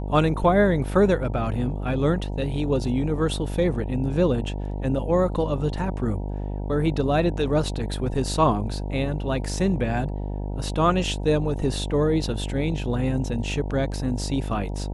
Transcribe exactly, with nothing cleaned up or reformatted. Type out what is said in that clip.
On inquiring further about him, I learnt that he was a universal favorite in the village and the oracle of the taproom, where he delighted the rustics with his songs and, like Sinbad, astonished them with his stories of strange lands and shipwrecks and sea fights.